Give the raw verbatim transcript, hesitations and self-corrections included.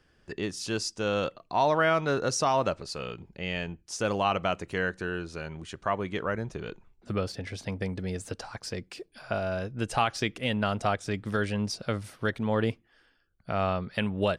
It's just uh, all around a, a solid episode, and said a lot about the characters, and we should probably get right into it. The most interesting thing to me is the toxic, uh, the toxic and non-toxic versions of Rick and Morty, um, and what